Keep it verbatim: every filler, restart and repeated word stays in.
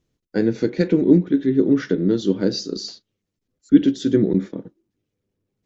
Eine Verkettung unglücklicher Umstände, so heißt es, führte zu dem Unfall.